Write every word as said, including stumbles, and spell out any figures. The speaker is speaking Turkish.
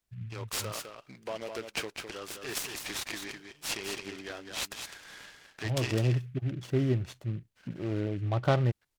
Yoksa bana da çok biraz eski püskü bir şehir gibi gelmişti. Ama Peki Venedik'te bir şey yemiştim. Ee, makarna